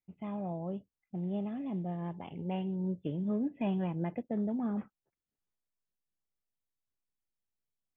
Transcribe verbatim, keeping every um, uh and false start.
Sao rồi? Mình nghe nói là bà- bạn đang chuyển hướng sang làm marketing đúng không?